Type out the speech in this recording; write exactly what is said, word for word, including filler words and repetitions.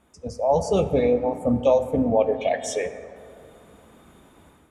Is also available from Dolphin Water Taxi.